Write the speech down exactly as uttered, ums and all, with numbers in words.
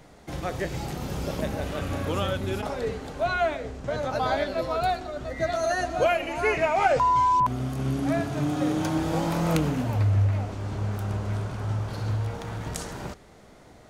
Okay. Uno de tiro. ¡Wey! ¡Vete para adentro! ¡Vete para adentro! ¡Wey, Ligia, wey!